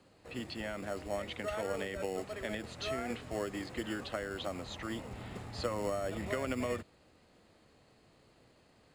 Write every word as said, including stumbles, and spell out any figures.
P T M has launch control enabled, and it's tuned for these Goodyear tires on the street. So uh, you go into mode